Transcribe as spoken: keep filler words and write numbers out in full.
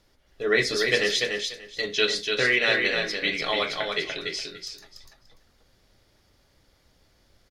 The race was the race finished, finished, finished in just, just thirty-nine minutes, beating all expectations.